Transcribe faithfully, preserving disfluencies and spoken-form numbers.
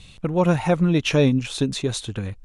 But what a heavenly change since yesterday!